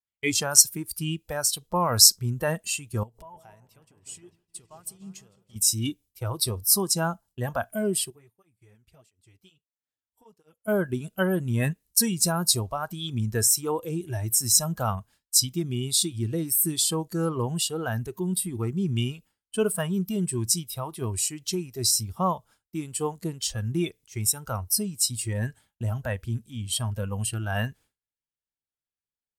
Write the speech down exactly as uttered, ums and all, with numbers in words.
H S 五十 Best Bars 名单是由包含调酒师、酒吧经营者以及调酒作家两百二十位会员票选决定。获得二零二二年最佳酒吧第一名的 C O A 来自香港，其店名是以类似收割龙舌兰的工具为命名，除了反映店主暨调酒师 J 的喜好，店中更陈列全香港最齐全两百瓶以上的龙舌兰。